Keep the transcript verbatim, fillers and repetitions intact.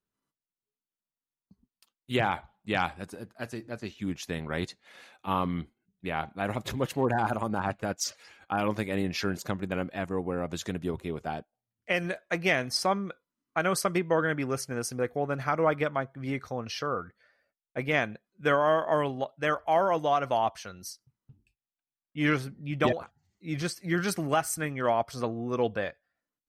Yeah, yeah, that's a, that's a that's a huge thing, right? Um, yeah, I don't have too much more to add on that. That's I don't think any insurance company that I'm ever aware of is going to be okay with that. And again, some I know some people are going to be listening to this and be like, "Well, then how do I get my vehicle insured?" Again, there are, are a lo- there are a lot of options. You just you don't yeah. you just you're just lessening your options a little bit.